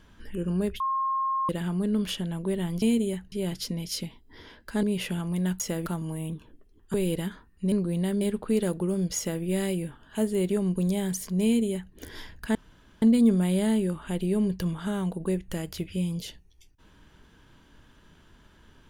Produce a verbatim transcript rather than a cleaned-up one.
rurimu ebishushu hamwe n'omushana gw'erangi ya kinekye kandi omu maisho hamwe n'akasya kamwenyu kwera n'engwina erikwiragura omu bisya byayo haza eri omu bunyaasi nerya kandi enyuma yaayo hariyo omuti muhango gw'ebitaagi bingi.